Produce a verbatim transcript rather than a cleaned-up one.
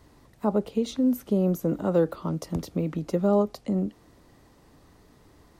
Applications, games, and other content may be developed in